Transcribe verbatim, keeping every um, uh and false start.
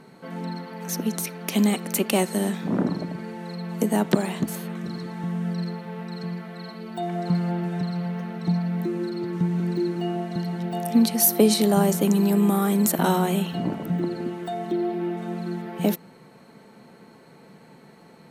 as we connect together with our breath. And just visualizing in your mind's eye